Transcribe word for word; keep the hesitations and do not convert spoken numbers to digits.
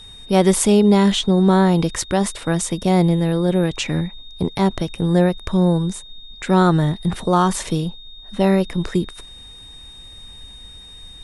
We have the same national mind expressed for us again in their literature, in epic and lyric poems, drama and philosophy, a very complete